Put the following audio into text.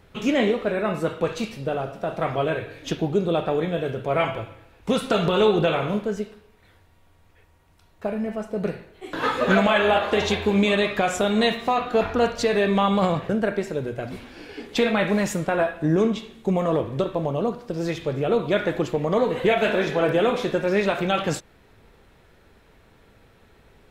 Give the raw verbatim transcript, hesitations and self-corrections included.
Tine, eu care eram zăpăcit de la atâta trambalere și cu gândul la taurinele de pe rampă, plus tămbălăul de la nuntă, zic, care nevastă bre? Numai lapte și cu miere ca să ne facă plăcere, mamă. Între piesele de teatru, cele mai bune sunt alea lungi cu monolog. Doar pe monolog, te trezești pe dialog, iar te culci pe monolog, iar te trezești pe la dialog și te trezești la final când